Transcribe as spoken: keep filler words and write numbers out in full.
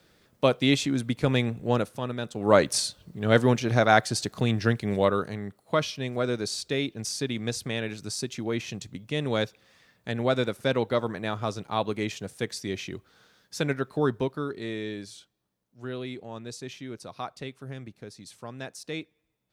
But the issue is becoming one of fundamental rights. You know, everyone should have access to clean drinking water, and questioning whether the state and city mismanaged the situation to begin with, and whether the federal government now has an obligation to fix the issue. Senator Cory Booker is really on this issue. It's a hot take for him because he's from that state.